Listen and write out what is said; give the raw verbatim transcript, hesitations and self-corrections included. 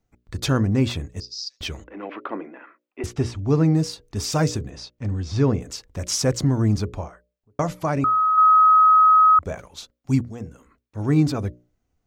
Determination is essential in overcoming them. It's this willingness, decisiveness, and resilience that sets Marines apart. Our fighting battles, we win them. Marines are the